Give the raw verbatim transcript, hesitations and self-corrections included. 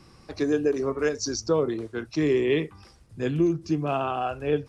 anche delle ricorrenze storiche, perché nell'ultima nel